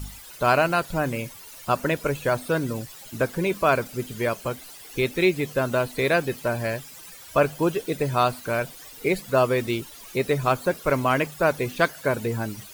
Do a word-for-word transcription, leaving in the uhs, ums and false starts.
ਤਾਰਾਨਾਥਾ ਨੇ ਆਪਣੇ ਪ੍ਰਸ਼ਾਸਨ ਨੂੰ ਦੱਖਣੀ ਭਾਰਤ ਵਿੱਚ ਵਿਆਪਕ ਖੇਤਰੀ ਜਿੱਤਾਂ ਦਾ ਸਿਹਰਾ ਦਿੱਤਾ ਹੈ, ਪਰ ਕੁਝ ਇਤਿਹਾਸਕਾਰ ਇਸ ਦਾਅਵੇ ਦੀ ਇਤਿਹਾਸਕ ਪ੍ਰਮਾਣਿਕਤਾ 'ਤੇ ਸ਼ੱਕ ਕਰਦੇ ਹਨ।